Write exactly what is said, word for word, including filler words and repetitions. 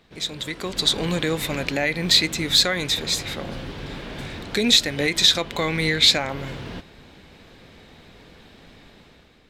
Is ontwikkeld als onderdeel van het Leiden City of Science Festival. Kunst en wetenschap komen hier samen.